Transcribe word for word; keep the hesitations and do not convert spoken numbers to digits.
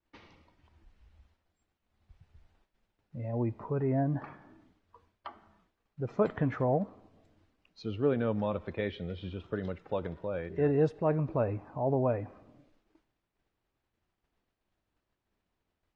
And we put in the foot control. So there's really no modification. This is just pretty much plug and play. It is plug and play all the way.